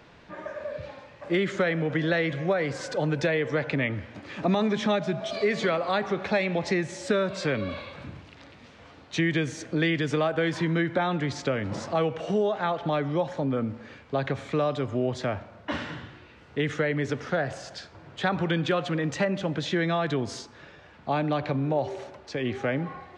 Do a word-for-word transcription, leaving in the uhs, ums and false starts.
Ephraim will be laid waste on the day of reckoning. Among the tribes of Israel, I proclaim what is certain. Judah's leaders are like those who move boundary stones. I will pour out my wrath on them like a flood of water. Ephraim is oppressed, trampled in judgment, intent on pursuing idols. I'm like a moth to Ephraim,